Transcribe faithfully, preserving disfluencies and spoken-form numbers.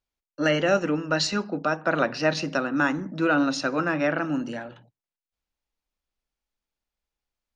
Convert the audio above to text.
L'aeròdrom va ser ocupat per l'exèrcit alemany durant la Segona Guerra Mundial.